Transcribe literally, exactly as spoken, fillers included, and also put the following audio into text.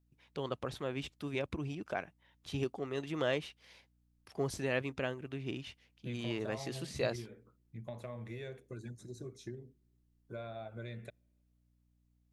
Então, da próxima vez que tu vier pro Rio, cara, te recomendo demais considerar vir pra Angra dos Reis, que vai Encontrar ser um sucesso. guia. Encontrar um guia que, por exemplo, seja seu tio, para me orientar.